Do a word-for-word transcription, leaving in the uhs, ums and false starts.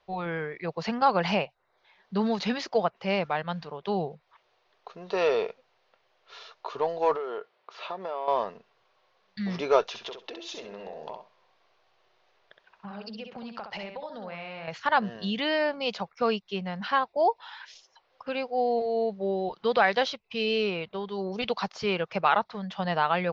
보려고 생각을 해. 너무 재밌을 것 같아, 말만 들어도. 근데 그런 거를 사면 음. 우리가 직접 뗄 수 있는 건가? 아, 이게 보니까 배번호에 사람 음, 이름이 적혀 있기는 하고, 그리고 뭐, 너도 알다시피, 너도 우리도 같이 이렇게 마라톤 전에 나가려고